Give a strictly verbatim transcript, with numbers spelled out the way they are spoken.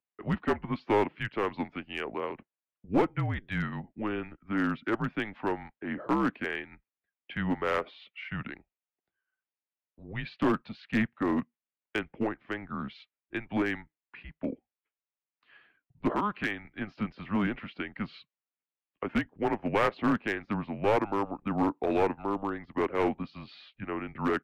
we've come to this thought a few times on Thinking Out Loud. What do we do when there's everything from a hurricane to a mass shooting? We start to scapegoat and point fingers and blame people. The hurricane instance is really interesting because I think one of the last hurricanes, there was a lot of murmur, there were a lot of murmurings about how this is, you know, an indirect